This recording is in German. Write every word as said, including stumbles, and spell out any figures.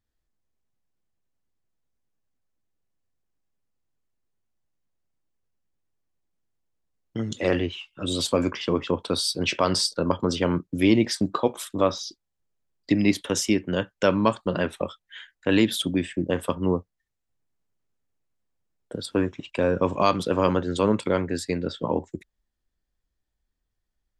Hm, ehrlich, also das war wirklich auch auch das Entspannendste. Da macht man sich am wenigsten Kopf, was demnächst passiert, ne? Da macht man einfach. Da lebst du gefühlt einfach nur. Das war wirklich geil. Auf abends einfach einmal den Sonnenuntergang gesehen, das war auch wirklich.